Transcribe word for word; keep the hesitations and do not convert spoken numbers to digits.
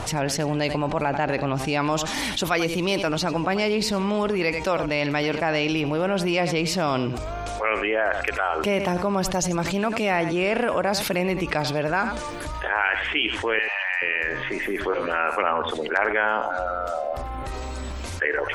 Isabel segunda, y como por la tarde conocíamos su fallecimiento. Nos acompaña Jason Moore, director del Mallorca Daily. Muy buenos días, Jason. Buenos días, ¿qué tal? ¿Qué tal? ¿Cómo estás? Imagino que ayer horas frenéticas, ¿verdad? Ah, sí, fue, sí, sí, fue una, fue una noche muy larga, uh, pero